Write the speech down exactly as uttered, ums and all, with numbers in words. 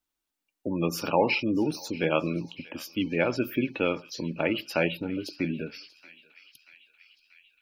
Um das Rauschen loszuwerden, gibt es diverse Filter zum Weichzeichnen des Bildes.